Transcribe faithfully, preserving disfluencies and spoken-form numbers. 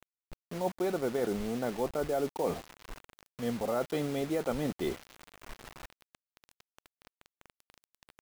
No puedo beber ni una gota de alcohol. Me emborracho inmediatamente.